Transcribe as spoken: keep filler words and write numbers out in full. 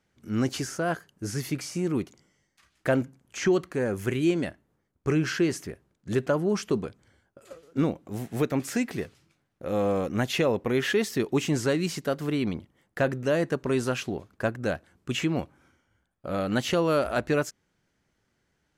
на часах зафиксировать четкое время происшествия для того, чтобы, ну, в, в этом цикле э, начало происшествия очень зависит от времени. Когда это произошло? Когда? Почему? Э, начало операции